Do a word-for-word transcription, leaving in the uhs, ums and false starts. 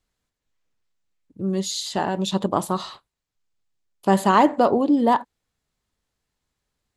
مش مش هتبقى صح. فساعات بقول لا.